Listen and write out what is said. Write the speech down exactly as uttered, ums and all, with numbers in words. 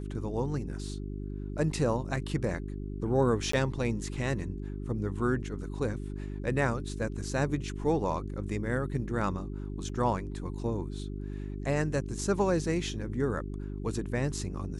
to the loneliness, until, at Quebec, the roar of Champlain's cannon from the verge of the cliff announced that the savage prologue of the American drama was drawing to a close, and that the civilization of Europe was advancing on the